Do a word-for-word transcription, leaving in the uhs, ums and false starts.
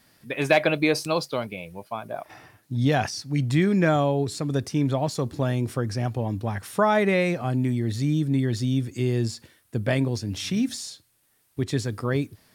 Is that going to be a snowstorm game? We'll find out. Yes, we do know some of the teams also playing, for example, on Black Friday, on New Year's Eve. New Year's Eve is the Bengals and Chiefs, which is a great